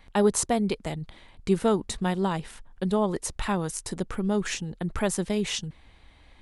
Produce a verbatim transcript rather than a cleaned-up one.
I would spend it then, devote my life and all its powers to the promotion and preservation.